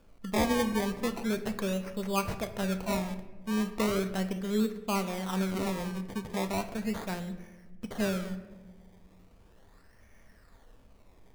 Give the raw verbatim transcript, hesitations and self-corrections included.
The body of the unfortunate Icarus was washed up by the tide, and was buried by the bereaved father on an island which he called after his son, Icarius.